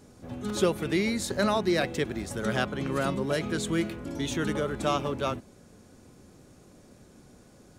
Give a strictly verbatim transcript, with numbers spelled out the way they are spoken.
So for these and all the activities that are happening around the lake this week, be sure to go to Tahoe dot com.